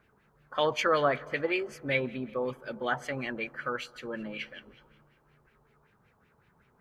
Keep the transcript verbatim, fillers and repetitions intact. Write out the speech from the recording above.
Cultural activities may be both a blessing and a curse to a nation.